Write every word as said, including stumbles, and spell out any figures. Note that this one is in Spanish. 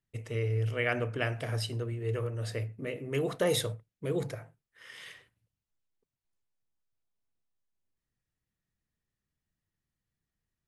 este, regando plantas, haciendo viveros, no sé. Me, me gusta eso, me gusta.